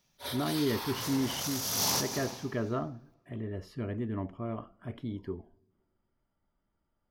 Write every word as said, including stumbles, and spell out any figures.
Mariée à Toshimichi Takatsukasa, elle est la sœur aînée de l'empereur Akihito.